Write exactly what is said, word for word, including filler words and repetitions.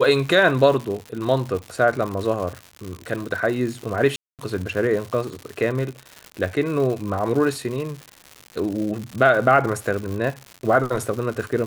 وان كان برضو المنطق ساعه لما ظهر كان متحيز ومعرفش ينقذ البشريه انقاذ كامل، لكنه مع مرور السنين وبعد ما استخدمناه وبعد ما استخدمنا التفكير